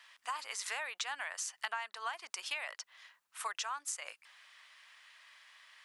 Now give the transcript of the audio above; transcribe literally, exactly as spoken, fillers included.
That is very generous, and I am delighted to hear it. For John's sake.